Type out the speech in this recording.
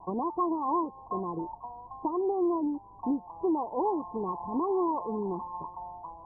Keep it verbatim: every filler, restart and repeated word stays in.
お腹が大きくなり、さんねんごにみっつの大きな卵を産みました。